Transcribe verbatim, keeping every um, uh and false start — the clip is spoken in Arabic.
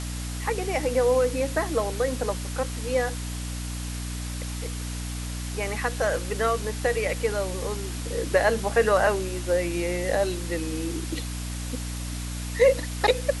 حاجة ليه هي هو هي سهلة والله، أنت لو فكرت فيها. يعني حتى بنقعد نتريق كده ونقول ده قلبه حلو قوي زي قلب ال...